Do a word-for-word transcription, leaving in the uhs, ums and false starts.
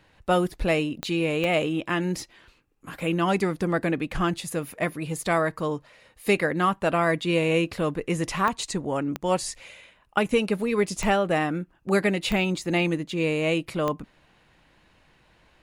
both play G A A, and okay, neither of them are going to be conscious of every historical figure. Not that our G A A club is attached to one, but I think if we were to tell them we're going to change the name of the G A A club,